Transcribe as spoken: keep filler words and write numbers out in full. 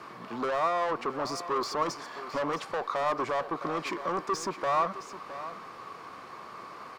layout, algumas exposições, realmente focado já para o cliente antecipar